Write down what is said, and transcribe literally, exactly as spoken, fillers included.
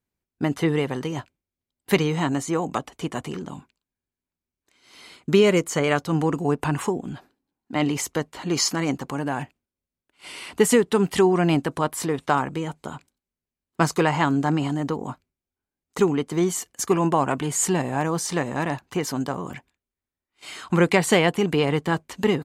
Men tur är väl det, för det är ju hennes jobb att titta till dem. Berit säger att hon borde gå i pension, men Lisbeth lyssnar inte på det där. Dessutom tror hon inte på att sluta arbeta. Vad skulle hända med henne då? Troligtvis skulle hon bara bli slöare och slöare tills hon dör. Hon brukar säga till Berit att bruk